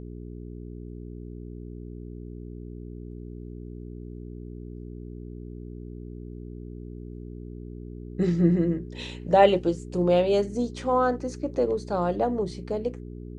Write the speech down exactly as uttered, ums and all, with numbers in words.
Dale, pues tú me habías dicho antes que te gustaba la música electrónica.